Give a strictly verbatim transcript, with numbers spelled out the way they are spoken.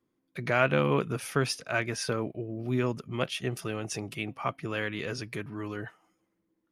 Agado the First Agasso wield much influence and gained popularity as a good ruler.